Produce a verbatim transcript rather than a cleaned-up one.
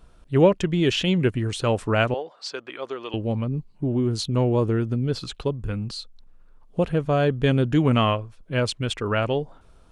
"You ought to be ashamed of yourself, Rattle," said the other little woman, who was no other than Missus Clubpins. "What have I been a-doing of?" asked Mister Rattle.